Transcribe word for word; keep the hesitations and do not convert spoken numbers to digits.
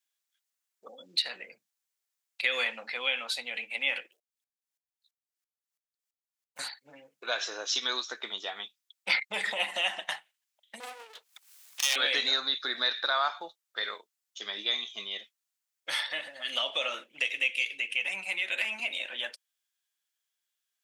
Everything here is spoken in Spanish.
Cónchale. Qué bueno, qué bueno, señor ingeniero. Gracias, así me gusta que me llamen. No bueno. He tenido mi primer trabajo, pero que me digan ingeniero. No, pero de, de, que, de que eres ingeniero, eres ingeniero. Ya